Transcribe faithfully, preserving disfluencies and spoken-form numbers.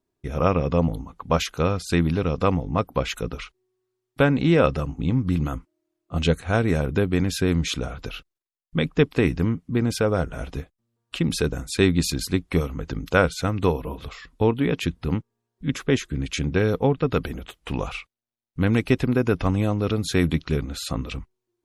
Yarar adam olmak başka, sevilir adam olmak başkadır. Ben iyi adam mıyım bilmem. Ancak her yerde beni sevmişlerdir. Mektepteydim, beni severlerdi. Kimseden sevgisizlik görmedim dersem doğru olur. Orduya çıktım, üç beş gün içinde orada da beni tuttular. Memleketimde de tanıyanların sevdiklerini sanırım.